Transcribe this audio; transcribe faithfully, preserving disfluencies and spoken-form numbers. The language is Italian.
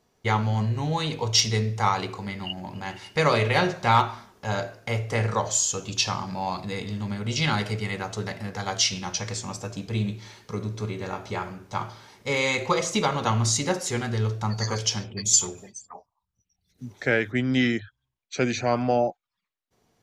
Siamo noi occidentali come nome, però in realtà eh, è Tè Rosso, diciamo, eh, il nome originale che viene dato da- dalla Cina, cioè che sono stati i primi produttori della pianta. E questi vanno da un'ossidazione dell'ottanta per cento in su. Ok, quindi, cioè, diciamo.